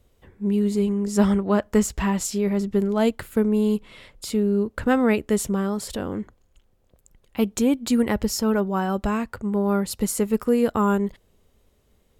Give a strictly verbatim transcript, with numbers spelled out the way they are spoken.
musings on what this past year has been like for me to commemorate this milestone. I did do an episode a while back, more specifically on